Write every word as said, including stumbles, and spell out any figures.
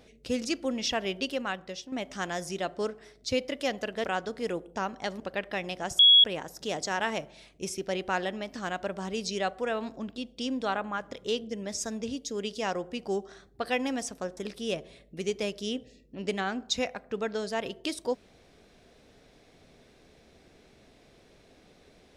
खिलजी पूर्णिशा रेड्डी के मार्गदर्शन में थाना जीरापुर क्षेत्र के अंतर्गत अपराधों की रोकथाम एवं पकड़ करने का प्रयास किया जा रहा है। इसी परिपालन में थाना प्रभारी जीरापुर एवं उनकी टीम द्वारा मात्र एक दिन में संदेही चोरी के आरोपी को पकड़ने में सफलता की है। विदित है कि दिनांक छह अक्टूबर दो हज़ार इक्कीस को